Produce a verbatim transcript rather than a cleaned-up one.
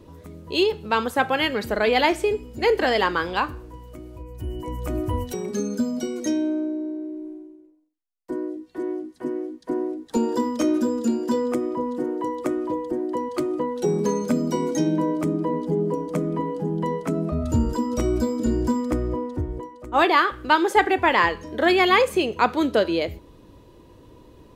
Y vamos a poner nuestro royal icing dentro de la manga. Ahora vamos a preparar royal icing a punto diez.